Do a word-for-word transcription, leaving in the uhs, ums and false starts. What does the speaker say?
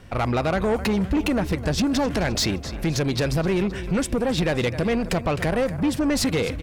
Rambla d'Aragó que impliquen afectacions al trànsit. Fins a mitjans d'abril no es podrà girar directament cap al carrer Bisbe Meseguer.